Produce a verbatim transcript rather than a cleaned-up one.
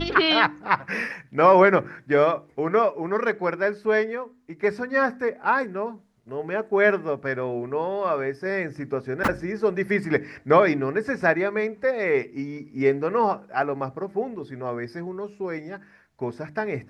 No, bueno, yo, uno, uno recuerda el sueño. ¿Y qué soñaste? Ay, no, no me acuerdo, pero uno a veces en situaciones así son difíciles. No, y no necesariamente eh, y, yéndonos a lo más profundo, sino a veces uno sueña cosas tan extrañas